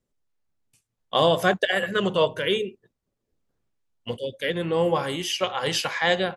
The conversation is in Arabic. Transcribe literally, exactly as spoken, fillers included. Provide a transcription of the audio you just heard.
اه، فانت احنا متوقعين متوقعين ان هو هيشرح هيشرح حاجه